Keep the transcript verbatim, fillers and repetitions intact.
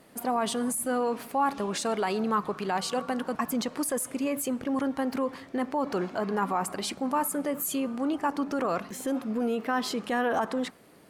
Au ajuns foarte ușor la inima copilașilor, pentru că ați început să scrieți în primul rând pentru nepotul dumneavoastră și cumva sunteți bunica tuturor. Sunt bunica și chiar atunci